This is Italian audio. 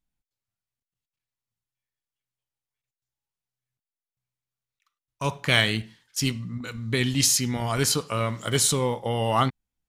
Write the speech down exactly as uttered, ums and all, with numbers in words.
Ok, sì, b- bellissimo. Adesso, ehm, adesso ho anche